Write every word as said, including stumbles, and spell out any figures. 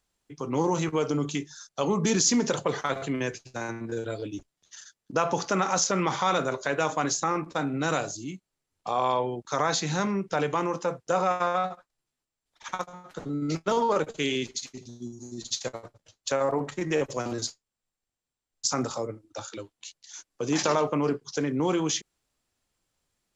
په نورو هیوادونو کې هغوی ډېرې سیمې تر خپل حاکمیت لاندې راغلي. دا پوښتنه اصلا محاله د القاعده افغانستان ته نه راځي او کراشي هم طالبان ورته دغه حق نه ورکوي چې چارو کې د افغانستان د خاورې مداخله وکړي. په دې تړاو کې نورې پوښتنې نورې وشي.